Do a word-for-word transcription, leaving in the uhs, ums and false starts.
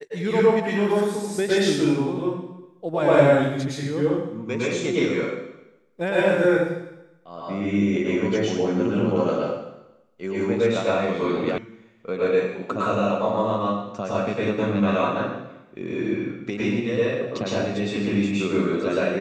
Europe biliyorsunuz beş duyuruldu. O bayağı ilginç çekiyor. beş mi geliyor? Evet evet. Abi E U beş oynanır bu arada. E U beş gayet oynuyor. Yani öyle bu kadar aman aman takip edememe rağmen e, beni de kendince çekici görüyor. Özellikle